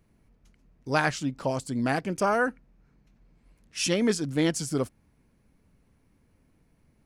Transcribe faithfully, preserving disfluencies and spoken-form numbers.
Lashley costing McIntyre. Sheamus advances to the